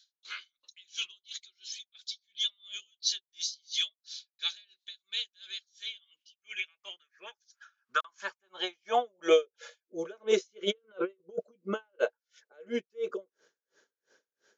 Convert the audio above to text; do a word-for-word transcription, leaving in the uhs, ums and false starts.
Et je dois dire que je suis particulièrement heureux de cette décision, car elle permet d'inverser un petit peu les rapports de force dans certaines régions où, le, où l'armée syrienne avait beaucoup de mal à lutter contre